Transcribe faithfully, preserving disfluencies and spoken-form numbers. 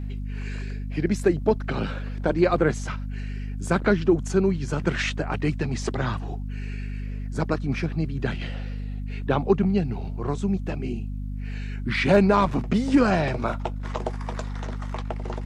Kdybyste ji potkal, tady je adresa. Za každou cenu ji zadržte a dejte mi zprávu. Zaplatím všechny výdaje. Dám odměnu, rozumíte mi? Žena v bílém!